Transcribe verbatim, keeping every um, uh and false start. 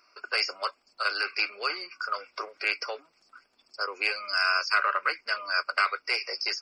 ទឹកដីសមុទ្រលើកទីមួយក្នុងទ្រង់ទ្រាយធំរវាងសហរដ្ឋអាមេរិកនិងបណ្ដាប្រទេសដែលជា